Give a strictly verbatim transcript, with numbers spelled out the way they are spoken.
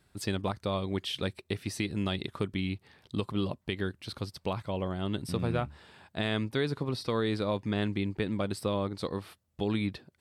seeing a black dog, which like if you see it at night, it could be look a lot bigger just because it's black all around it and stuff mm. like that. Um, there is a couple of stories of men being bitten by this dog and sort of bullied